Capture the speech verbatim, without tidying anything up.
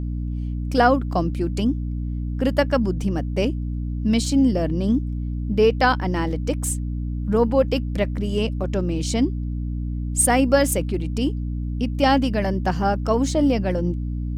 cloud computing, ಕೃತಕ ಬುದ್ಧಿಮತ್ತೆ, machine learning, data analytics, robotic ಪ್ರಕ್ರಿಯೆ ಆಟೋಮೇಷನ್, ಸೈಬರ್ ಸೆಕ್ಯುರಿಟಿ ಇತ್ಯಾದಿಗಳಂತಹ ಕೌಶಲ್ಯಗಳೊಂದಿಗೆ